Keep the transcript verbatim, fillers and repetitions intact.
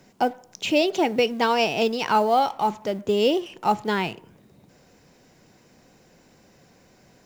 A train can break down at any hour of the day of night